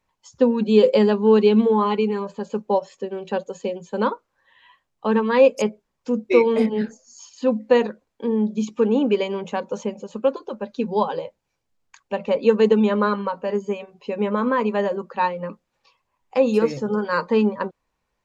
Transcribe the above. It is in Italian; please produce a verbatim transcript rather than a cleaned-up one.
studi e lavori e muori nello stesso posto in un certo senso, no? Oramai è tutto sì. un super mh, disponibile in un certo senso, soprattutto per chi vuole. Perché io vedo mia mamma, per esempio, mia mamma arriva dall'Ucraina e io sì. sono nata in